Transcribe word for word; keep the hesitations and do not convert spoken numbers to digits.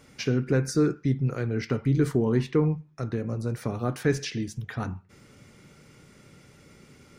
Stellplätze bieten eine stabile Vorrichtung, an der man sein Fahrrad festschließen kann.